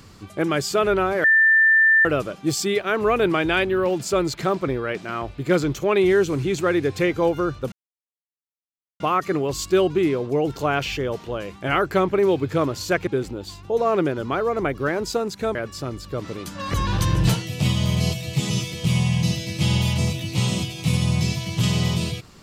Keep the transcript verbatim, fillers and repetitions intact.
and my son and I are part of it. You see, I'm running my nine-year-old son's company right now because in twenty years when he's ready to take over, the Bakken will still be a world-class shale play, and our company will become a second business. Hold on a minute, am I running my grandson's company? Grandson's company.